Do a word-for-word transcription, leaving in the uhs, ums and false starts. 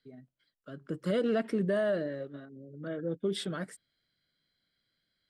يعني. فانت تهيألي الاكل ده ما ما ما ياكلش معاك.